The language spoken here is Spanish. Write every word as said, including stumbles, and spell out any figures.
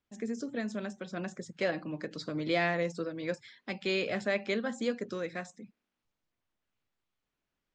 que se sufren son las personas que se quedan, como que tus familiares, tus amigos, a que, o sea, aquel vacío que tú dejaste.